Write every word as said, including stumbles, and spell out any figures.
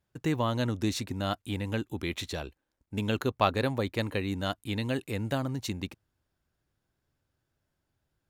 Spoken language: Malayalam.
നേരത്തെ വാങ്ങാൻ ഉദ്ദേശിക്കുന്ന ഇനങ്ങൾ ഉപേക്ഷിച്ചാൽ, നിങ്ങൾക്ക് പകരം വയ്ക്കാൻ കഴിയുന്ന ഇനങ്ങൾ എന്താണെന്ന് ചിന്തിക്കുന്നത് നല്ലതാണ്.